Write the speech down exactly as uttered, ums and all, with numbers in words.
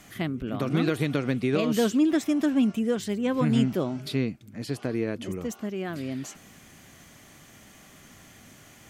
ejemplo. dos mil doscientos veintidós. ¿No? El dos mil doscientos veintidós sería bonito. Sí, ese estaría chulo. Este estaría bien, sí.